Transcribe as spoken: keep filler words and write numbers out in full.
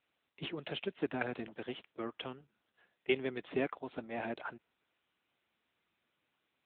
Ich unterstütze daher den Bericht Burton, den wir mit sehr großer Mehrheit annehmen.